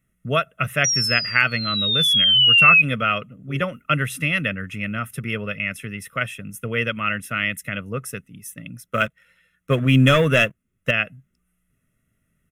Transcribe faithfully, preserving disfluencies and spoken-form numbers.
what effect is that having on the listener? We're talking about, we don't understand energy enough to be able to answer these questions the way that modern science kind of looks at these things. But but we know that that